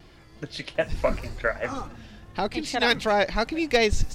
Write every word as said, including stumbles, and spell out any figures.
But she can't fucking drive. How can she not drive? How can you guys